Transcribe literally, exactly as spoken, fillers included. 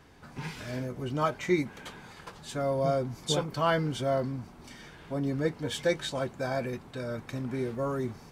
and it was not cheap. So uh, sometimes um, when you make mistakes like that, it uh, can be a very